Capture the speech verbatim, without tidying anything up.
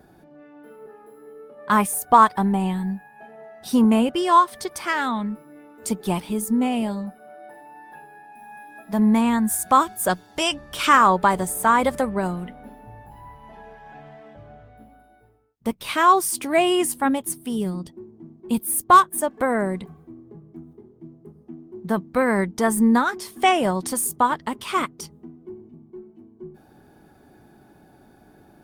I spot a man. He may be off to town to get his mail. The man spots a big cow by the side of the road. The cow strays from its field. It spots a bird. The bird does not fail to spot a cat.